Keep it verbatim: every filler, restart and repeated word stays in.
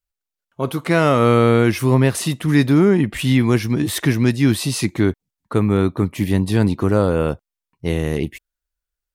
En tout cas, euh, je vous remercie tous les deux. Et puis, moi, je me, ce que je me dis aussi, c'est que, comme, euh, comme tu viens de dire, Nicolas, euh, et, et puis